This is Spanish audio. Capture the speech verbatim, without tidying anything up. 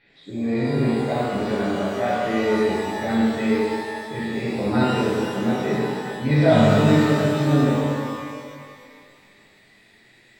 Si me gusta pues el aguacate, el picante, el, el tomate, los tomates, y esa, todo eso está haciendo